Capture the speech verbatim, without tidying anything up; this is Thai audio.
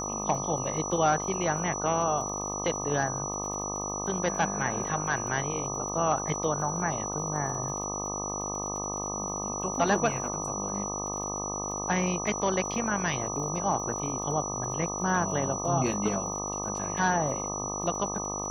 ของผมไอตัวที่เลี้ยงเนี่ยก็เจ็ดเดือนเพิ่งไปตัดไหมทำหมันมานี่เองแล้วก็ไอตัวน้องใหม่อ่ะเพิ่งมาตอนแรกว่าครับทั้งสองตัวนี้ไอไอตัวเล็กที่มาใหม่เนี่ยดูไม่ออกเลยพี่เพราะว่ามันเล็กมากเลยแล้วก็เดือนเดียวเข้าใจใช่แล้วก็